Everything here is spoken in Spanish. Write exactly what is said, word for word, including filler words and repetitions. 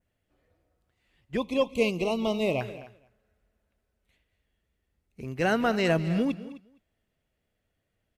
Yo creo que en gran manera, en gran manera, muy,